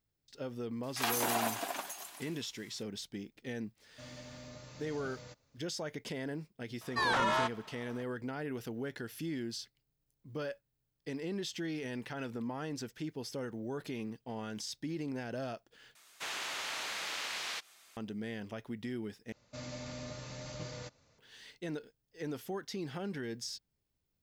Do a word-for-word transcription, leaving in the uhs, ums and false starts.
of the muzzleloading industry, so to speak. And they were just like a cannon, like you think of when you think of a cannon. They were ignited with a wick or fuse, but an industry and kind of the minds of people started working on speeding that up on demand, like we do with in the in the fourteen hundreds.